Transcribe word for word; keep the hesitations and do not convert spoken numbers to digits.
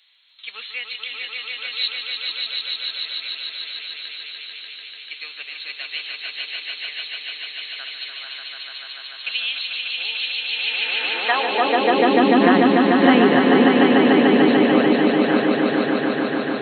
Que você adquira que Deus abençoe também. Cliente.